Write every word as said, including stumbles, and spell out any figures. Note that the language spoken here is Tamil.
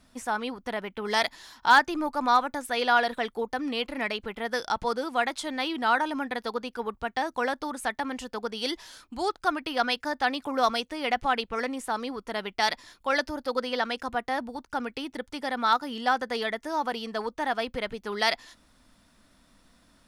பழனிசாமி உத்தரவிட்டுள்ளார். அதிமுக மாவட்ட செயலாளர்கள் கூட்டம் நேற்று நடைபெற்றது. அப்போது வடசென்னை நாடாளுமன்ற தொகுதிக்கு உட்பட்ட கொளத்தூர் சட்டமன்ற தொகுதியில் பூத் கமிட்டி அமைக்க தனிக்குழு அமைத்து எடப்பாடி பழனிசாமி உத்தரவிட்டார். கொளத்தூர் தொகுதியில் அமைக்கப்பட்ட பூத் கமிட்டி திருப்திகரமாக இல்லாததை அடுத்து அவர் இந்த உத்தரவை பிறப்பித்துள்ளார்.